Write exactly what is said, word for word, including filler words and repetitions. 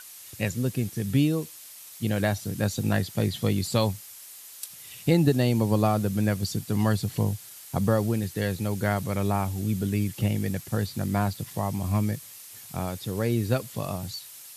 that's looking to build, you know, that's a, that's a nice place for you. So in the name of Allah, the Beneficent, the Merciful, I bear witness there is no God but Allah, who we believe came in the person of Master Prophet Muhammad uh, to raise up for us